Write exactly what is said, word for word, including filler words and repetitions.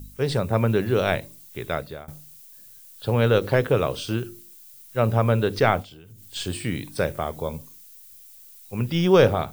分享他们的热爱给大家，成为了开课老师，让他们的价值持续在发光。我们第一位哈